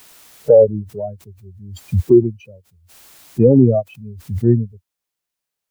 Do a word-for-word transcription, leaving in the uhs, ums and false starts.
quality of life is reduced to food and shelter. The only option is to dream of the